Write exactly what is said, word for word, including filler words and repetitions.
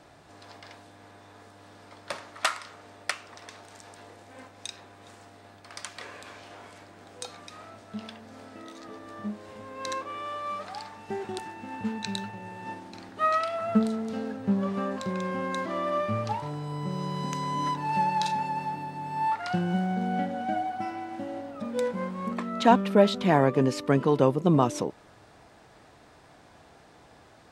Chopped fresh tarragon is sprinkled over the mussel.